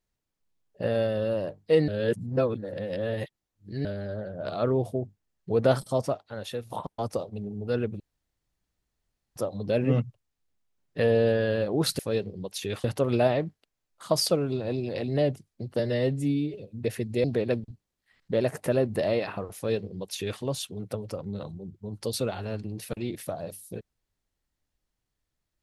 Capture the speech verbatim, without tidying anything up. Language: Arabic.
آه، إن الدولة آه، آه، أروخو. وده خطأ، أنا شايفه خطأ من المدرب. خطأ مدرب. مم. آه، واستفيد من الماتش يختار اللاعب. خسر ال ال النادي. أنت نادي في الدين بقالك بقالك ثلاث دقايق حرفيا الماتش يخلص، وأنت مت- م- منتصر على الفريق في في